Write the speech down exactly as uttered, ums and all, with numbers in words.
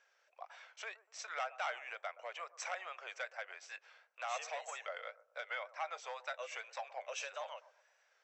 嘛，所以是蓝大于绿的板块，就蔡英文可以在台北市拿超过一百元，呃，没有，他那时候在选总统，哦，选总统。